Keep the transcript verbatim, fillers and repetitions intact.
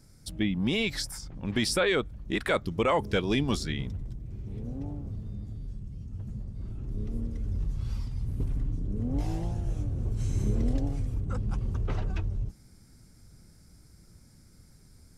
Tas bija mīksts un bija sajūta, it kā tu braukt ar limuzīnu.